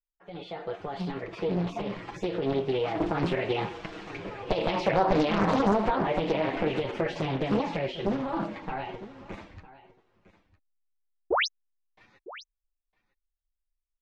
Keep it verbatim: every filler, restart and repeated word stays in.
Finish up with flush number two. See, see if we need the uh, plunger again. Hey, thanks for helping me out. Oh, no problem. I think you had a pretty good first-hand demonstration. Yeah. All right.